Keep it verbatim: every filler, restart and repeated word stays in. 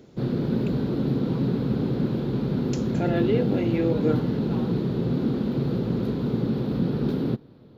королева юга.